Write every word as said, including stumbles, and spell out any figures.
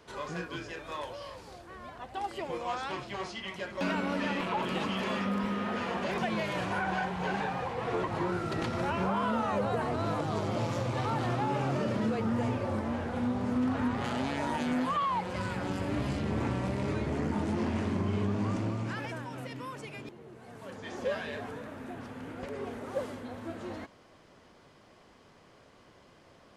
Dans cette deuxième manche. Attention, il faudra se méfier aussi du quatre-vingts.